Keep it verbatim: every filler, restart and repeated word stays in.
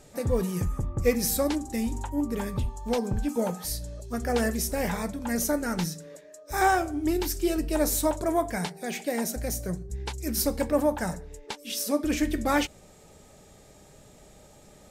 categoria. Ele só não tem um grande volume de golpes. O Ankalev está errado nessa análise. A menos que ele queira só provocar. Eu acho que é essa a questão. Ele só quer provocar. Sobre o chute baixo,